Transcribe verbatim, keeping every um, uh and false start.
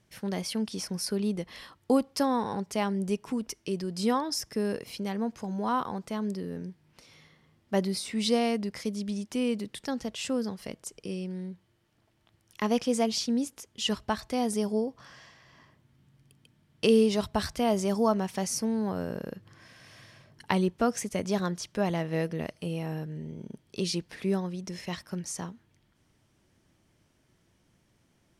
fondations qui sont solides, autant en termes d'écoute et d'audience que finalement pour moi en termes de, bah, de sujet, de crédibilité, de tout un tas de choses en fait. Et avec les alchimistes, je repartais à zéro et je repartais à zéro à ma façon euh, à l'époque, c'est-à-dire un petit peu à l'aveugle. Et, euh, et j'ai plus envie de faire comme ça.